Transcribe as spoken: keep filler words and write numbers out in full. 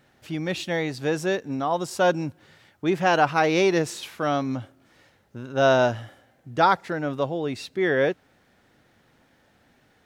A few missionaries visit, and all of a sudden we've had a hiatus from the doctrine of the Holy Spirit.